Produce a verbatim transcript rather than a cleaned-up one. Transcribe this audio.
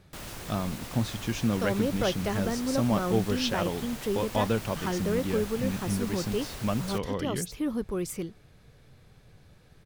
Um, constitutional recognition has somewhat overshadowed other topics in India in, in the recent months or, or years.